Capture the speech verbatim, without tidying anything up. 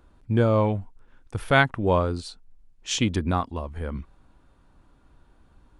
No, the fact was, she did not love him.